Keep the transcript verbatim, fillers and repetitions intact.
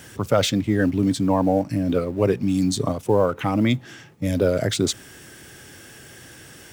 profession here in Bloomington Normal and uh, what it means uh, for our economy. And uh, actually, this